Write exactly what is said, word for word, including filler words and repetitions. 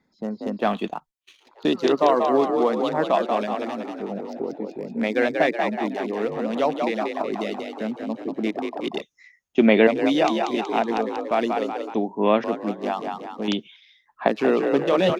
先先这样去打。所以其实高尔夫，我一开始找的教练，教练就跟我说，就是每个人带强不一样，有人可能腰腹力量好一点，有人可能腹部力量好一点，就每个人不一样，所以他这个发力的组合是不一样的，所以还是跟教练学